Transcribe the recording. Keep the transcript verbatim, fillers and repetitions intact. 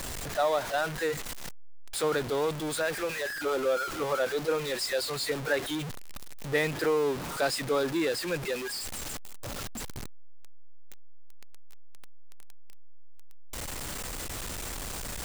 he estado bastante. Sobre todo, tú sabes que los, los, los horarios de la universidad son siempre aquí, dentro casi todo el día, ¿sí me entiendes?